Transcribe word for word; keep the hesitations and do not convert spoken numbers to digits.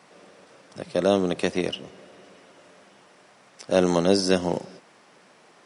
ده كلام ابن كثير. المنزه